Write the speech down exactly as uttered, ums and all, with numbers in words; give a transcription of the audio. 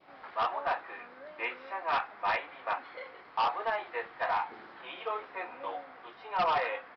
まもなく列車が参ります。危ないですから黄色い線の内側へ